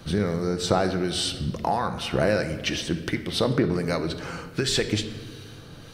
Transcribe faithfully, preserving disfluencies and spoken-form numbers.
You know, the size of his arms, right? Like he just, people, some people think I was the sickest